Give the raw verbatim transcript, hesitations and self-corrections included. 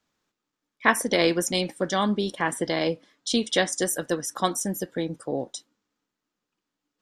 Cassaday was named for John B. Cassaday, Chief Justice of the Wisconsin Supreme Court.